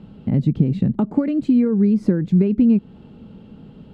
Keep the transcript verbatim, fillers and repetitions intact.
Education. According to your research, vaping